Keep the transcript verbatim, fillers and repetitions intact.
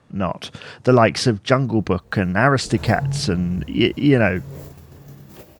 not. The likes of Jungle Book and Aristocats and, you, you know,